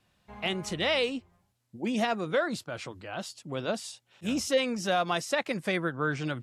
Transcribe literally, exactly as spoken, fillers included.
And today, we have a very special guest with us. Yeah. He sings uh, my second favorite version of